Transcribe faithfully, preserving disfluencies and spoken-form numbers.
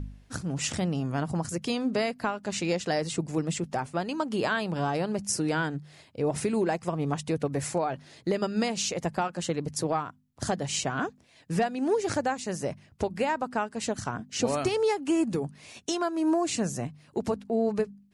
אנחנו שכנים, ואנחנו מחזיקים בקרקע שיש לה איזשהו גבול משותף, ואני מגיעה עם רעיון מצוין, או אפילו אולי כבר מימשתי אותו בפועל, לממש את הקרקע שלי בצורה חדשה, והמימוש החדש הזה פוגע בקרקע שלך, שופטים יגידו, אם המימוש הזה הוא, הוא